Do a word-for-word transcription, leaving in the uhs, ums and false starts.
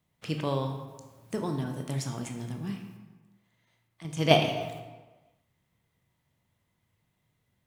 People that will know that there's always another way. And today,